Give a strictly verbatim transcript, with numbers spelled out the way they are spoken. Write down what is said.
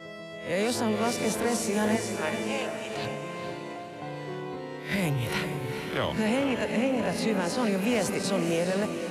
Ja jos haluat laskea stressiä, niin hengitä. Hengitä. Joo. Hengitä, hengitä syvään. Se on jo viesti sun mielelle.